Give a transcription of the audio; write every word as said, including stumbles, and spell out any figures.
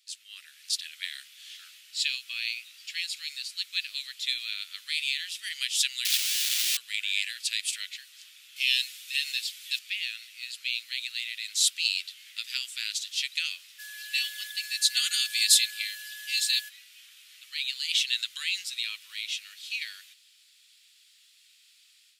is water instead of air. Sure. So by transferring this liquid over to a, a radiator, it's very much similar to a, a radiator type structure, and then this, the fan is being regulated in speed of how fast it should go. Now, one thing that's not obvious in here is that the regulation and the brains of the operation are here.